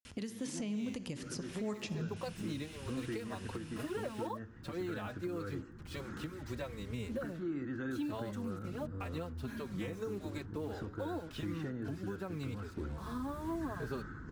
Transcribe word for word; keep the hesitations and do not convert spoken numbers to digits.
It is the same with the gifts of fortune. 똑같은 이름인 꽤 많거든요. 그래요? 저희 라디오 지금 김 부장님이 김종이세요? 아니요, 저쪽 예능국에 또 김 본부장님이 계세요. 아~ 그래서